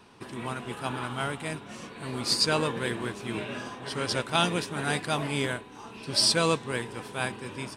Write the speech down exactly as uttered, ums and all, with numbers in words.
If you want to become an American, and we celebrate with you. So as a congressman, I come here to celebrate the fact that these